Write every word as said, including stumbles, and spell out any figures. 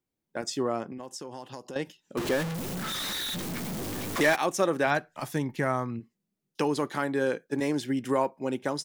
That's your uh, not so hot hot take. Okay. Yeah, outside of that, I think um, those are kind of the names we drop when it comes